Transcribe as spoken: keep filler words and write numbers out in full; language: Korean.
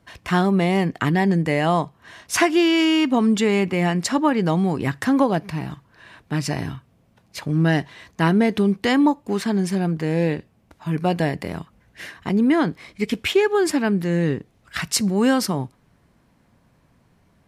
다음엔 안 하는데요. 사기 범죄에 대한 처벌이 너무 약한 것 같아요. 맞아요. 정말 남의 돈 떼먹고 사는 사람들 벌 받아야 돼요. 아니면 이렇게 피해본 사람들 같이 모여서